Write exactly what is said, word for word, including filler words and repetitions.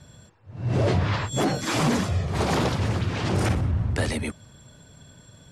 पहले भी